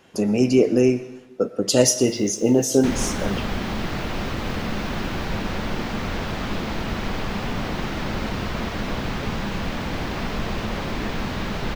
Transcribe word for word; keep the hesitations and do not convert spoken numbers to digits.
immediately, but protested his innocence and